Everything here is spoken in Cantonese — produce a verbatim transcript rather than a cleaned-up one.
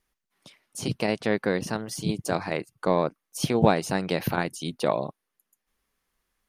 設計最具心思就係個超衛生嘅筷子座